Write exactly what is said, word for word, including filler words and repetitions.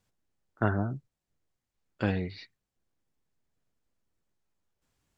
Ajá. Ay,